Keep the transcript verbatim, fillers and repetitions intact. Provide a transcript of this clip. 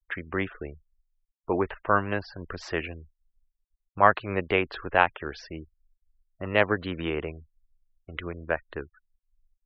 briefly, but with firmness and precision, marking the dates with accuracy, and never deviating into invective.